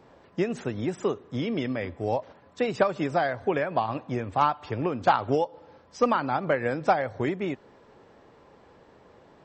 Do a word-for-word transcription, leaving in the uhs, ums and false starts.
因此疑似移民美国。这一消息在互联网引发评论炸锅。司马南本人在回避